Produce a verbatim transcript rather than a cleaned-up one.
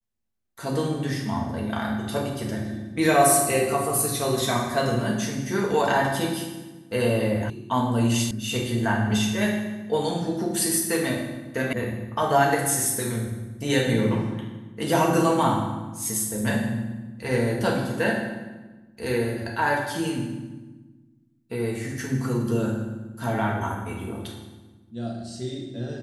Kadın düşmanlığı yani bu tabii ki de. Biraz e, kafası çalışan kadını, çünkü o erkek e, anlayış şekillenmiş ve onun hukuk sistemi, deme, adalet sistemi diyemiyorum. E, yargılama sistemi e, tabii ki de e, erkeğin e, hüküm kıldığı kararlar veriyordu. Ya şey evet